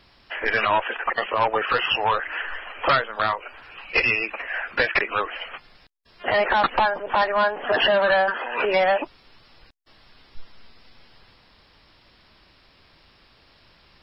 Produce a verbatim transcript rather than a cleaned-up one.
He's in the office across the hallway, first floor, Pleasant Route, eighty-eight, Bestgate Road. Any correspondence with party one, switch over to Sierra.